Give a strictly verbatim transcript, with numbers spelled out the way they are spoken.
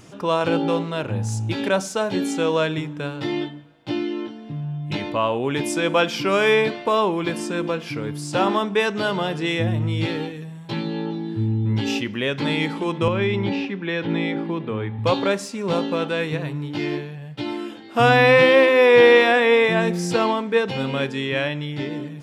Клара Донна Рес и красавица Лолита. И по улице большой, по улице большой, в самом бедном одеянии, нищий бледный и худой, нищий бледный и худой, попросила подаяние. Ай-яй-яй, в самом бедном одеянии.